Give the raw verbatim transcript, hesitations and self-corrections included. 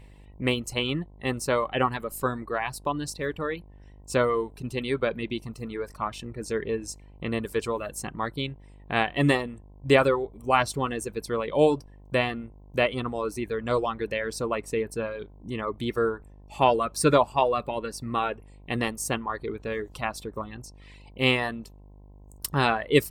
maintain, and so I don't have a firm grasp on this territory. So continue, but maybe continue with caution because there is an individual that's scent marking. Uh, and then the other last one is if it's really old, then that animal is either no longer there. So like say it's a, you know, beaver haul up. So they'll haul up all this mud and then scent mark it with their castor glands. And uh, if